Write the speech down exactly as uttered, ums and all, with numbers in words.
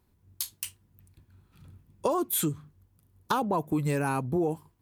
Otu agbakwunyere abụọ